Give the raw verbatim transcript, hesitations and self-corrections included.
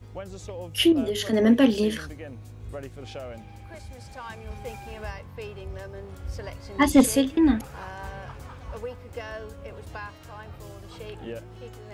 Aucune idée, je connais même pas le livre. Ah, c'est Céline.